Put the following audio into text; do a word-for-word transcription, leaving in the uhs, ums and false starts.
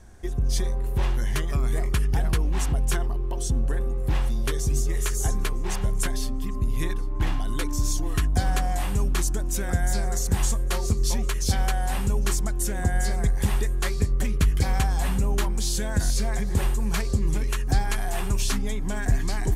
Check, fuck a hand uh, down. I know it's my time. I bought some brand new V V S's. Yes. I know it's about time she give me head up in my Lexus. I know it's about time to smoke some O G. I know it's my time to get that A P. I know I'ma shine and make them hate me. I know she ain't mine.